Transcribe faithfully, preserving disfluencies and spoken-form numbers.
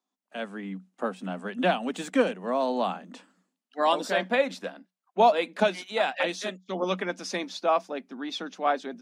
every person I've written down, which is good. We're all aligned. We're on okay. the same page then. Well, because yeah, I assume, so we're looking at the same stuff, like the research-wise. We had